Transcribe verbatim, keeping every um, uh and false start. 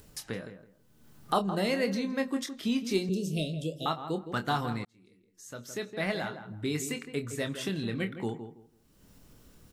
Spare. अब नए regime में कुछ की चेंजेस हैं जो आपको पता होने चाहिए। सबसे पहला, बेसिक एग्जेम्पशन लिमिट को